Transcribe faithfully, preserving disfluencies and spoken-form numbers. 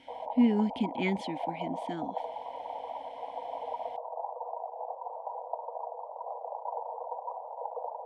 Who can answer for himself?